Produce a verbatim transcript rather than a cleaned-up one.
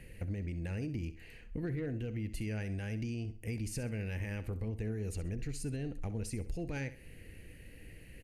of maybe ninety. Over here in W T I, ninety, eighty-seven and a half are both areas I'm interested in. I want to see a pullback